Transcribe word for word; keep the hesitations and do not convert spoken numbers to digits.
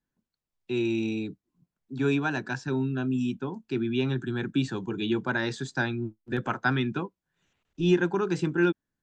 eh, yo iba a la casa de un amiguito que vivía en el primer piso, porque yo para eso estaba en un departamento, y recuerdo que siempre lo